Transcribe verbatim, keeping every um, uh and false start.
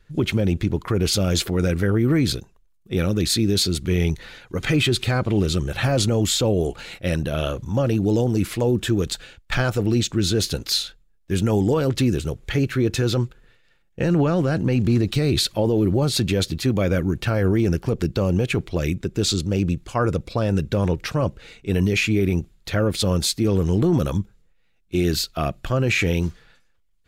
which many people criticize for that very reason. You know, they see this as being rapacious capitalism. It has no soul, and uh, money will only flow to its path of least resistance. There's no loyalty, there's no patriotism. And, well, that may be the case, although it was suggested, too, by that retiree in the clip that Don Mitchell played, that this is maybe part of the plan that Donald Trump, in initiating tariffs on steel and aluminum, is uh, punishing